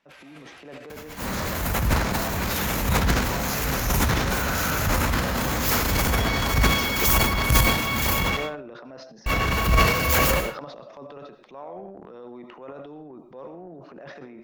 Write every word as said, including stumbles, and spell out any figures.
في مشكلة كبيرة جدا لخمس نساء، خمس أطفال دول يطلعوا ويتولدوا ويكبروا وفي الآخر